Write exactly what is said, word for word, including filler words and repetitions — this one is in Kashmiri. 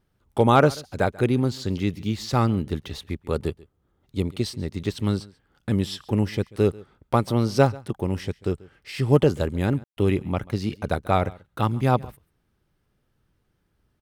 کُمارس اداکٲری منٛز سنجیدگی سان دلچسپی پٲدٕ، ییٚمہِ کِس نٔتیٖجس منٛز أمِس کنۄہ شیتھ تہٕ پنژونزاہ تہٕ کنۄہ شیتھ تہٕ شُہأٹھس درمِیان بطورِ مرکٔزی اداکار کامیاب۔